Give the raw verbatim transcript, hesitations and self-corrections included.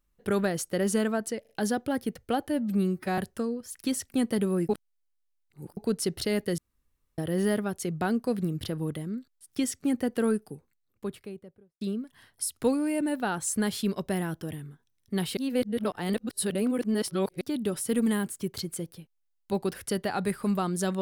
provést rezervaci a zaplatit platební kartou, stiskněte dvojku. Pokud si přejete rezervaci bankovním převodem, stiskněte trojku. Počkejte prosím, spojujeme vás s naším operátorem. Naše video do sedmnáct třicet. Pokud chcete, abychom vám zavolali